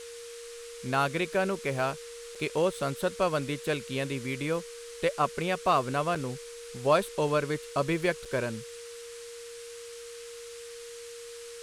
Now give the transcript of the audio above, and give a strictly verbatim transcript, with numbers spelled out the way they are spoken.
ਨਾਗਰਿਕਾਂ ਨੂੰ ਕਿਹਾ ਕਿ ਉਹ ਸੰਸਦ ਭਵਨ ਦੀ ਝਲਕੀਆਂ ਦੀ ਵੀਡੀਓ ਤੇ ਆਪਣੀਆਂ ਭਾਵਨਾਵਾਂ ਨੂੰ ਵੌਇਸ ਓਵਰ ਵਿੱਚ ਅਭਿਵਿਅਕਤ ਕਰਨ।